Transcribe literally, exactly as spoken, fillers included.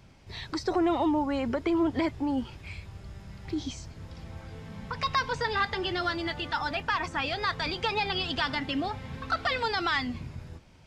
Gusto ko nang umuwi, but they won't let me. Please. Pagkatapos ng lahat ng ginawa ni na Tita Oday para sa'yo, Natalie, ganyan lang yung igaganti mo? Ang kapal mo naman!